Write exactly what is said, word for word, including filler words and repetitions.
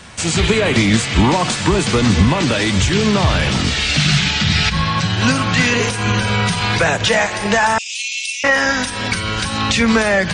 Of the eighties rocks Brisbane Monday, June ninth. Little ditty about Jack and Diane to Meg.